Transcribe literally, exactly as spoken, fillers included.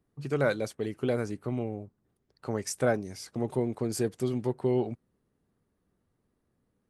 un poquito la- las películas así como, como extrañas, como con conceptos un poco...